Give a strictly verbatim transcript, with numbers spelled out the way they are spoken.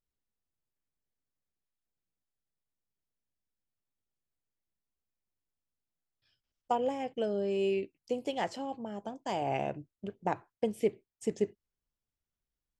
ตอนแรกเลยจริงๆอ่ะชอบมาตั้งแต่แบบเป็นสิบสิบสิบ